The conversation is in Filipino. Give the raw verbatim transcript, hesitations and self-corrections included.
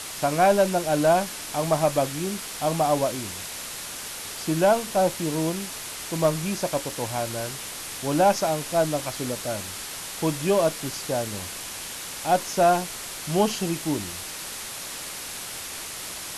Sa ngalan ng Allah, ang mahabagin, ang maawain. Silang kafirun, tumanggi sa katotohanan, mula sa angkan ng kasulatan, Hudyo at Kristiyano, at sa mushrikun,